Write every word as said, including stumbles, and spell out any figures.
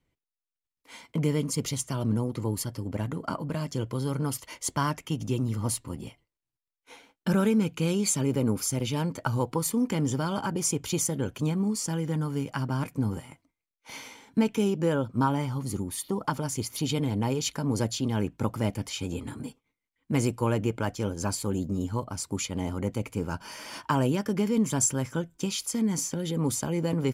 Gavin si přestal mnout vousatou bradu a obrátil pozornost zpátky k dění v hospodě. Rory McKay, Sullivanův seržant, ho posunkem zval, aby si přisedl k němu, Sullivanovi a Bartonové. McKay byl malého vzrůstu a vlasy střižené na ježka mu začínaly prokvétat šedinami. Mezi kolegy platil za solidního a zkušeného detektiva, ale jak Gavin zaslechl, těžce nesl, že mu Sullivan